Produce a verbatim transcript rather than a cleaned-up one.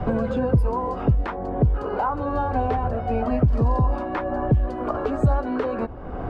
what you do. Well, I'm alone, I gotta be with you. Fuck you, something nigga.